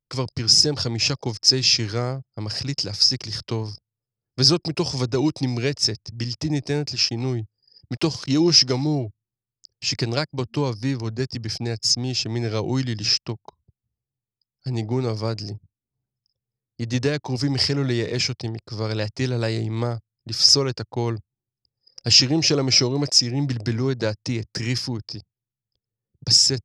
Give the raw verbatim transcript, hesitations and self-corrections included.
כבר פרסם חמישה קובצי שירה המחליט להפסיק לכתוב. וזאת מתוך ודאות נמרצת, בלתי ניתנת לשינוי, מתוך ייאוש גמור, שכן רק באותו אביב הודיתי בפני עצמי שמין ראוי לי לשתוק. הניגון עבד לי. ידידיי הקרובים החלו לייאש אותי מכבר, להטיל עליי אימה, לפסול את הכל. השירים של המשוררים הצעירים בלבלו את דעתי, הטריפו אותי. בסתר,